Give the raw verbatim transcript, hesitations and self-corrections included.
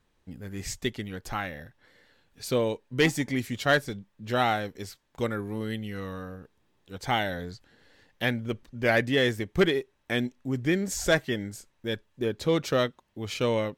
that they stick in your tire. So basically, if you try to drive, it's going to ruin your your tires. And the the idea is they put it, and within seconds, that their tow truck will show up